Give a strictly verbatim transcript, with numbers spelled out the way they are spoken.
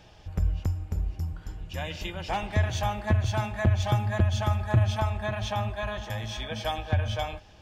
Jai Shiva Shankara Shankara Shankara Shankara Shankara Shankara Shankara Jai Shiva Shankara Shankara